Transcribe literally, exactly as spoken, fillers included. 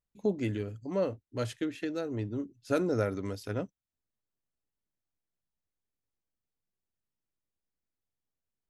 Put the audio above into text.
o geliyor ama başka bir şey der miydim? Sen ne derdin mesela?